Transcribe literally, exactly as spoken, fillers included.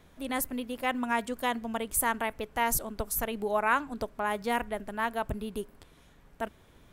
Dinas Pendidikan mengajukan pemeriksaan rapid test untuk seribu orang untuk pelajar dan tenaga pendidik.